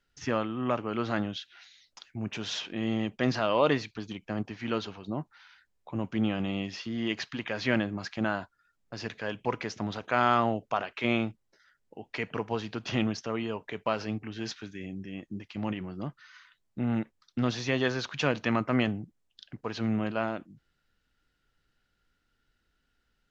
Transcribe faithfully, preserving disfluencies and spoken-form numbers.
a lo largo de los años muchos eh, pensadores y pues directamente filósofos, ¿no? Con opiniones y explicaciones más que nada acerca del por qué estamos acá o para qué o qué propósito tiene nuestra vida o qué pasa incluso después de, de, de que morimos, ¿no? Mm, no sé si hayas escuchado el tema también, por eso mismo de la...